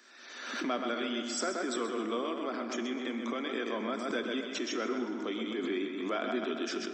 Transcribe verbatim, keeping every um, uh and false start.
مبلغ یکصد هزار دلار و همچنین امکان اقامت در یک کشور اروپایی به وی وعده داده شده.